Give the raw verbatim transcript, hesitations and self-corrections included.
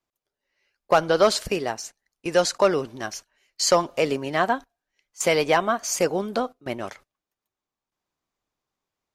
Cuando dos filas y dos columnas son eliminadas, se le llama segundo menor.